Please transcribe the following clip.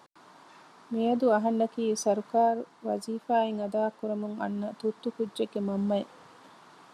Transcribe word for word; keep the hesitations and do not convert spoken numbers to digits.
މިއަދު އަހަންނަކީ ސަރުކާރު ވަޒީފާއެއް އަދާކުރަމުން އަންނަ ތުއްތު ކުއްޖެއްގެ މަންމައެއް